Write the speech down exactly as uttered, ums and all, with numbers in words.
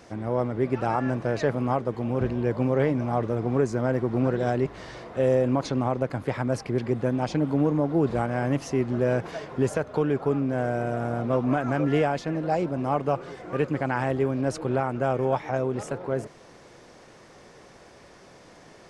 يعني هو ما بيجي دعمنا، انت شايف النهارده الجمهور الجمهورين النهارده جمهور الزمالك وجمهور الاهلي. الماتش النهارده كان فيه حماس كبير جدا عشان الجمهور موجود، يعني نفسي الاستاد كله يكون مملي عشان اللعيبه. النهارده الريتم كان عالي والناس كلها عندها روح والاستاد كويس.